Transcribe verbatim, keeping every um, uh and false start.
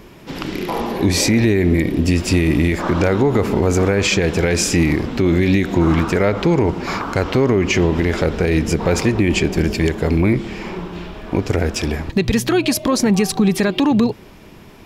усилиями детей и их педагогов возвращать России ту великую литературу, которую, чего греха таить, за последнюю четверть века мы утратили. До перестройки спрос на детскую литературу был